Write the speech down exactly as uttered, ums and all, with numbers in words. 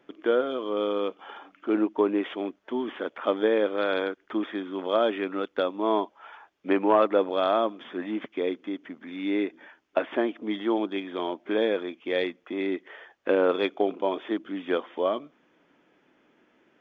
Auteur euh, que nous connaissons tous à travers euh, tous ses ouvrages, et notamment Mémoire d'Abraham, ce livre qui a été publié à cinq millions d'exemplaires et qui a été euh, récompensé plusieurs fois.